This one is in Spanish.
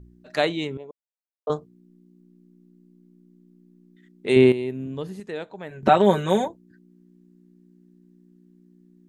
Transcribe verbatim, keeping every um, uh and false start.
la calle, vengo eh, no sé si te había comentado o no.